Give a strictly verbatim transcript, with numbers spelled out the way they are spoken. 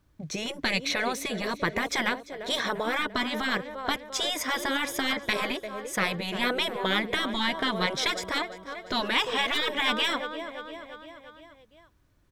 जिन परीक्षणों से यह पता चला कि हमारा परिवार पच्चीस हजार साल पहले साइबेरिया में माल्टा बॉय का वंशज था, तो मैं हैरान रह गया।